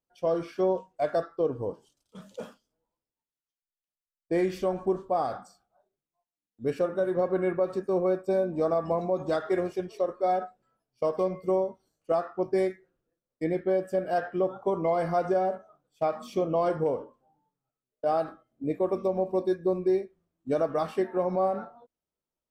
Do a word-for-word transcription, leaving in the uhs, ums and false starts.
ছয়শো একাত্তর ভোট। তেইশ রংপুর পাঁচ, বেসরকারিভাবে নির্বাচিত হয়েছেন জনাব মোহাম্মদ জাকির হোসেন সরকার, স্বতন্ত্র ট্রাক প্রতীক। তিনি পেয়েছেন এক লক্ষ নয় হাজার সাতশো নয় ভোট। তার নিকটতম প্রতিদ্বন্দ্বী জনাব রাশেক রহমান